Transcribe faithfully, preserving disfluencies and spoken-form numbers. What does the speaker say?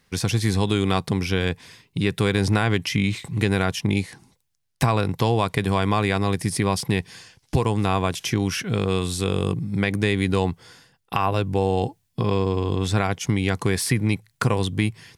že sa všetci zhodujú na tom, že je to jeden z najväčších generačných talentov a keď ho aj mali analytici vlastne porovnávať či už s McDavidom alebo s hráčmi ako je Sidney Crosby,